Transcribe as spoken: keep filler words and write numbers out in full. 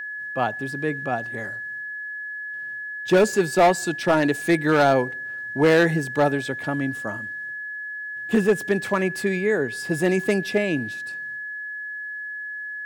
But, there's a big but here. Joseph's also trying to figure out where his brothers are coming from. Because it's been twenty-two years. Has anything changed?